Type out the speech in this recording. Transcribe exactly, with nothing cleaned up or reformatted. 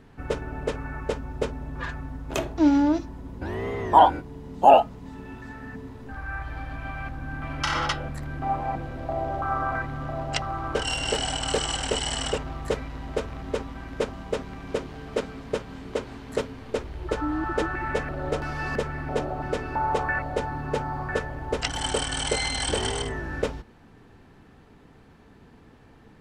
Mm. Oh. Oh.